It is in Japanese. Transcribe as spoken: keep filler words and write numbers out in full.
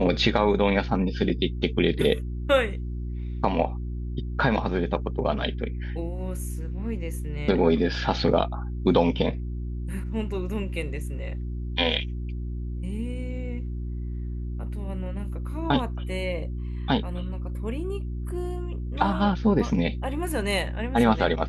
違ううどん屋さんに連れて行ってくれて、はい。しかも、一回も外れたことがないという。おー、すごいですすね。ごいです。さすが、うどん県。ほんとうどん県ですね。ええ。ええ。あと、あの、なんか香はい、川って、はい。あの、なんか鶏肉ああ、の、そうですま、ね。ありますよね。ありまあります、あすよね。ります。